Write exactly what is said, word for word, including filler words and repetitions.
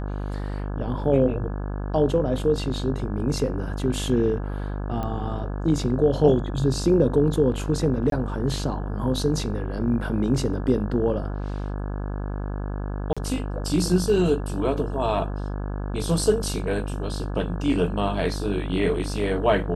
然后澳洲来说其实挺明显的，就是呃疫情过后，就是新的工作出现的量很少，然后申请的人很明显的变多了。其其实是主要的话，你说申请的主要是本地人吗？还是也有一些外国